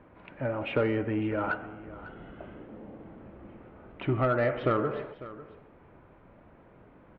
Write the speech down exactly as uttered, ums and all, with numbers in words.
And I'll show you the uh, two hundred amp service.